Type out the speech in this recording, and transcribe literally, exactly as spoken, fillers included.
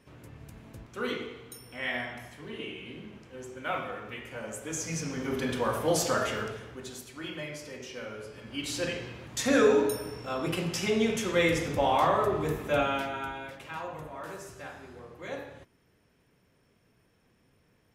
Three. And three is the number because this season we moved into our full structure, which is three main stage shows in each city. Two, uh, we continue to raise the bar with the uh, caliber of artists that we work with.